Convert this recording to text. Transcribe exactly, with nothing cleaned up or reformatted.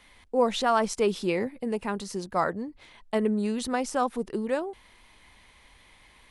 Or shall I stay here in the Countess's garden and amuse myself with Udo?